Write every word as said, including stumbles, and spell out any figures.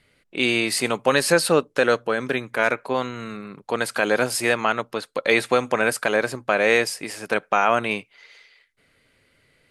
Y si no pones eso, te lo pueden brincar con, con escaleras así de mano, pues pu- ellos pueden poner escaleras en paredes y se trepaban y,